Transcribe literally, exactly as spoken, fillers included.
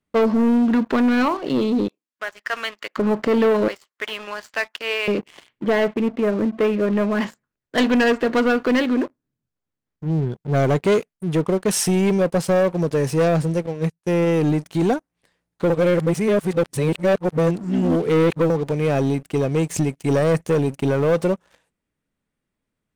cojo un grupo nuevo y básicamente como que lo exprimo hasta que ya definitivamente digo no más. ¿Alguna vez te ha pasado con alguno? Mm, la verdad que yo creo que sí me ha pasado, como te decía, bastante con este Lead Killa. Como que me decía, como que ponía Lead Killa Mix, Lead Killa este, Lead Killa lo otro.